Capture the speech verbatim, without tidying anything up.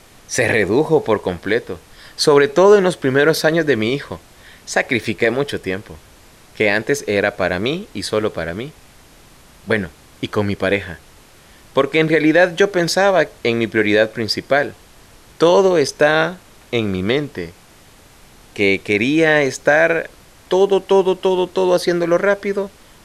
Se redujo por completo, sobre todo en los primeros años de mi hijo. Sacrifiqué mucho tiempo, que antes era para mí y solo para mí. Bueno, y con mi pareja. Porque en realidad yo pensaba en mi prioridad principal. Todo está en mi mente. Que quería estar todo, todo, todo, todo haciéndolo rápido